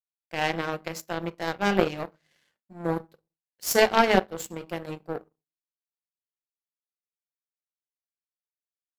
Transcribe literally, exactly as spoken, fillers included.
enää oikeastaan mitään väliä ole. Mutta se ajatus, mikä niinku